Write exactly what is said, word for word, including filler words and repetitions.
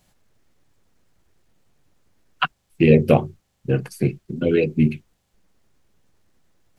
Cierto, cierto, sí, no había dicho.